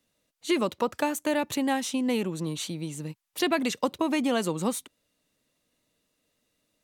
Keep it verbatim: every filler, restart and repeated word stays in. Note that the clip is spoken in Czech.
Život podcastera přináší nejrůznější výzvy. Třeba když odpovědi lezou z hostů.